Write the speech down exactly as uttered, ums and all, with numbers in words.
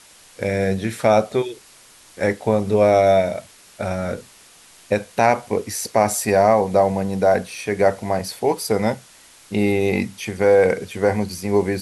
É, de fato, é quando a, a etapa espacial da humanidade chegar com mais força, né? E tiver, tivermos desenvolvido